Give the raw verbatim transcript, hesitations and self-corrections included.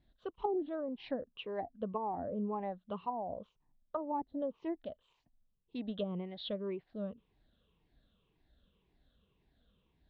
Suppose you're in church or at the bar in one of the halls, or watching a circus," he began in a sugary fluent.